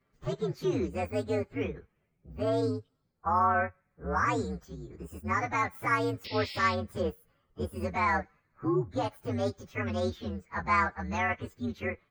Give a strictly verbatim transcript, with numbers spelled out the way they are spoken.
pick and choose as they go through. They are lying to you. This is not about science or scientists. This is about who gets to make determinations about America's future